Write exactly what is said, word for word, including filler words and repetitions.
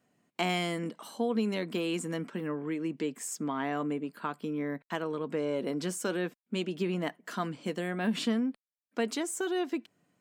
and holding their gaze and then putting a really big smile, maybe cocking your head a little bit and just sort of maybe giving that come hither motion, but just sort of